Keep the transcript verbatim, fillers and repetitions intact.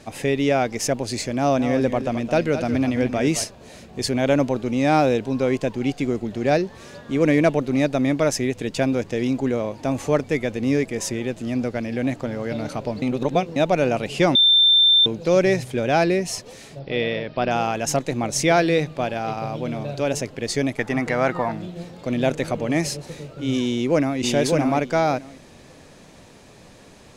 Una feria que se ha posicionado a nivel departamental, pero también a nivel país. Es una gran oportunidad desde el punto de vista turístico y cultural. Y bueno, hay una oportunidad también para seguir estrechando este vínculo tan fuerte que ha tenido y que seguirá teniendo Canelones con el gobierno de Japón. Una oportunidad para la región. Productores, florales, eh, para las artes marciales, para bueno, todas las expresiones que tienen que ver con, con el arte japonés. Y bueno, y ya y es bueno, una marca...